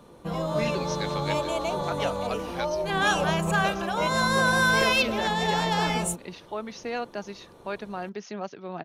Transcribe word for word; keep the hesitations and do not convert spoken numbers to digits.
Bildungsreferentin Tanja Alperz. Ich freue mich sehr, dass ich heute mal ein bisschen was über mein